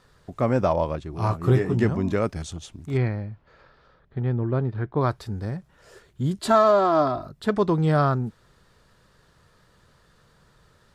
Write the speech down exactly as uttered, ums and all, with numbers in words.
국감에 나와가지고 아, 이게, 이게 문제가 됐었습니다. 예, 굉장히 논란이 될 것 같은데 이 차 체포동의안